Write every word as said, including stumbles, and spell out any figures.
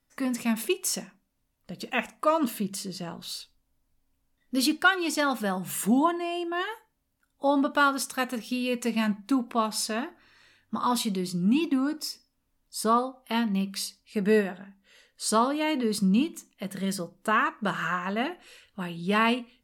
kunt gaan fietsen. Dat je echt kan fietsen zelfs. Dus je kan jezelf wel voornemen om bepaalde strategieën te gaan toepassen. Maar als je dus niet doet, zal er niks gebeuren. Zal jij dus niet het resultaat behalen waar jij